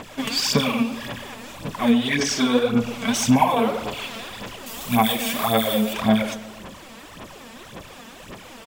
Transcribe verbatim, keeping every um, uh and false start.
So I use a, a smaller knife. I, I've